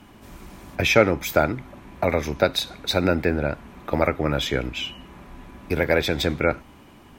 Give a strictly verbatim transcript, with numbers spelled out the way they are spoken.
Això no obstant, els resultats s'han d'entendre com a recomanacions i requereixen sempre